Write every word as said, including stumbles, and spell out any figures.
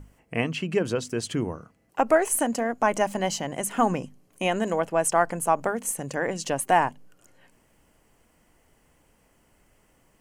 And she gives us this tour. A birth center, by definition, is homey, and the Northwest Arkansas Birth Center is just that.